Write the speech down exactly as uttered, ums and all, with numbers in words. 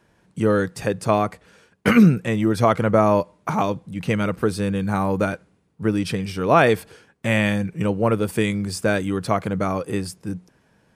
your TED Talk, and you were talking about how you came out of prison and how that really changed your life. And, you know, one of the things that you were talking about is the